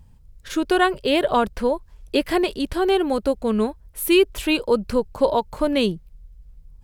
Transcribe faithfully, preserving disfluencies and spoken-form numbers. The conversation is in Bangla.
সুতরাং এর অর্থ এখানে ইথনের মতো কোনও সি থ্রি অধ্যক্ষ অক্ষ নেই।